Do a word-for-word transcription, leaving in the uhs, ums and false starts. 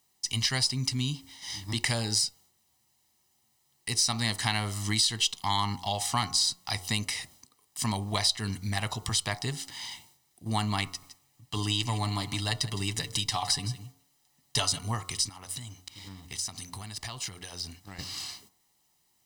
interesting to me mm-hmm. because it's something I've kind of researched on all fronts. I think from a Western medical perspective, one might believe or one might be led to believe that detoxing doesn't work. It's not a thing. Mm-hmm. It's something Gwyneth Paltrow does. And right.